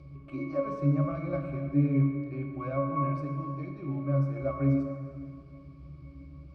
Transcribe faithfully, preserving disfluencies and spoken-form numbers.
Pequeña reseña para que la gente eh, pueda ponerse en contexto y vos me haces la precisión.